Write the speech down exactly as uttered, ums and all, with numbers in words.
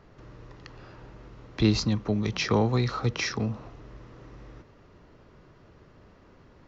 песня пугачевой хочу